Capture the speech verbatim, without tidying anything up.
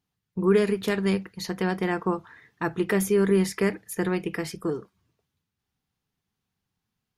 Gure Richardek, esate baterako, aplikazio horri esker zerbait ikasiko du.